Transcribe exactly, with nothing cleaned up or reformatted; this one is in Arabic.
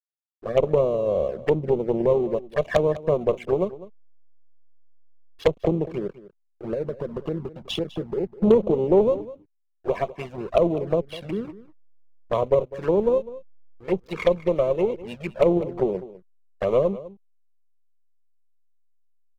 النهارده بندر الله وبطل حاجه اصلا برشلونه شاف كله خير. اللعيبه كانت بتلبس التيشيرت باسمه كلهم وحفزوه. اول ماتش ليه مع برشلونه ميسي خضن عليه يجيب اول جول، تمام؟